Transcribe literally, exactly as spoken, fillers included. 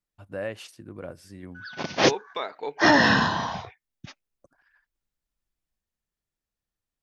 Nordeste do Brasil. Opa, qual parte?